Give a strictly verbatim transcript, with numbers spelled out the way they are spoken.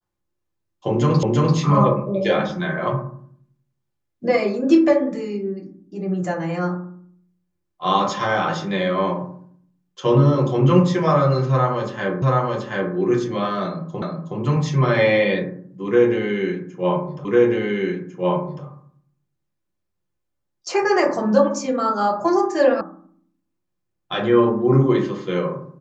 검정, 검정 치마가 아, 뭔지 네. 아시나요? 네, 인디밴드 이름이잖아요. 아, 잘 아시네요. 저는 검정 치마라는 사람을 잘, 사람을 잘 모르지만, 검, 검정 치마의 노래를 좋아합니다. 노래를 좋아합니다. 최근에 검정치마가 콘서트를, 아니요, 모르고 있었어요.